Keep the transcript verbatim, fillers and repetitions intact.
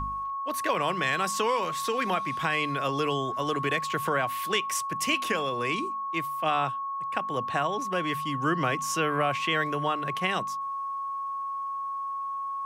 What's going on, man? I saw saw we might be paying a little a little bit extra for our flicks, particularly if uh, a couple of pals, maybe a few roommates, are uh, sharing the one account.